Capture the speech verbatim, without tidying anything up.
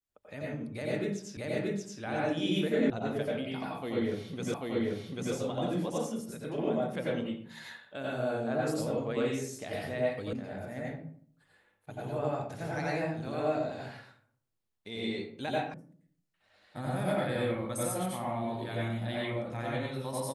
فاهم؟ جامد جامد العيال دي، فاهم؟ هتنفع حرفيا، بس حرفيا بس هم قاعدين في مصر، بس هم هتنفع بيه. العيال مستوى كويس، كأخلاق كويس، فاهم؟ فاللي هو انت فاهم حاجه اللي هو إيه، لا. انا فاهمك، ايوه، بس انا مش مع الموضوع يعني. ايوه، التعليم الخاص